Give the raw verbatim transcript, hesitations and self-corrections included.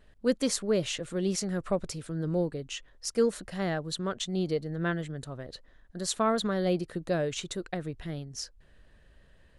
With this wish of releasing her property from the mortgage, skillful care was much needed in the management of it, and as far as my lady could go, she took every pains.